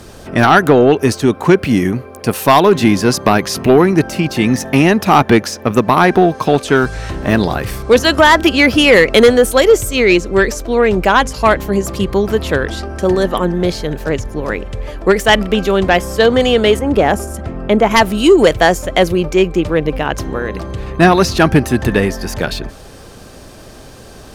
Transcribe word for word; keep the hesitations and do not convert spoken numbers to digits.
And our goal is to equip you to follow Jesus by exploring the teachings and topics of the Bible, culture, and life. We're so glad that you're here. And in this latest series, we're exploring God's heart for his people, the church, to live on mission for his glory. We're excited to be joined by so many amazing guests and to have you with us as we dig deeper into God's Word. Now let's jump into today's discussion.